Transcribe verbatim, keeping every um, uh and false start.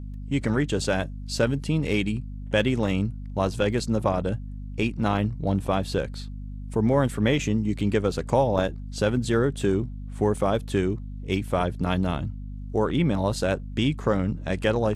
You can reach us at seventeen eighty Betty Lane, Las Vegas, Nevada, eight nine one five six. For more information, you can give us a call at seven zero two, four five two, eight five nine nine or email us at b crone at get a life